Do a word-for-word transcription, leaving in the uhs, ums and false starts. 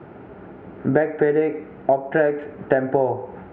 Backpedic, Optrex, Tempo